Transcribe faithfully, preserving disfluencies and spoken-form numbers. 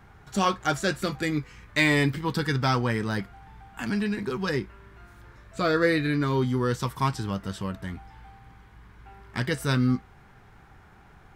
talk, I've said something and people took it the bad way. Like, I meant it in a good way. So I really didn't know you were self-conscious about that sort of thing. I guess I'm...